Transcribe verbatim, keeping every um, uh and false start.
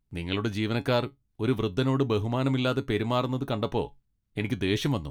നിങ്ങളുടെ ജീവനക്കാർ ഒരു വൃദ്ധനോട് ബഹുമാനമില്ലാതെ പെരുമാറുന്നത് കണ്ടപ്പോ എനിക്ക് ദേഷ്യം വന്നു.